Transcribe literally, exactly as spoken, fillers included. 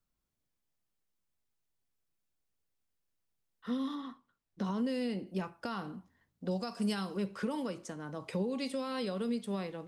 헉, 나는 약간 너가 그냥 왜 그런 거 있잖아. 너 겨울이 좋아, 여름이 좋아 이러면